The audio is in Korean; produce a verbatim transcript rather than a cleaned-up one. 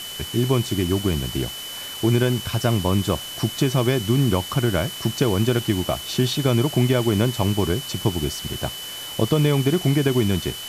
일본 측에 요구했는데요. 오늘은 가장 먼저 국제사회의 눈 역할을 할 국제원자력기구가 실시간으로 공개하고 있는 정보를 짚어보겠습니다. 어떤 내용들이 공개되고 있는지